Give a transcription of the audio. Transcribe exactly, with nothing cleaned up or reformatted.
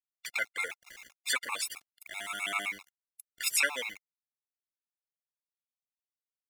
как бы все просто. В целом